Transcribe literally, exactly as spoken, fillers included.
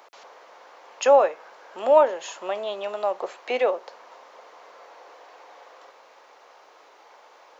джой можешь мне немного вперед